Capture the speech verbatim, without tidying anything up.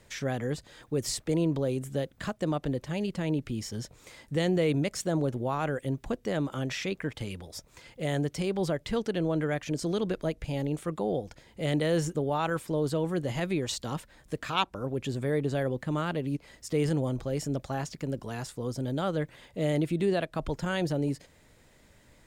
shredders with spinning blades that cut them up into tiny, tiny pieces. Then they mix them with water and put them on shaker tables. And the tables are tilted in one direction. It's a little bit like panning for gold. And as the water flows over, the heavier stuff, the copper, which is a very desirable commodity, stays in one place, and the plastic and the glass flows in another. And if you do that a couple times on these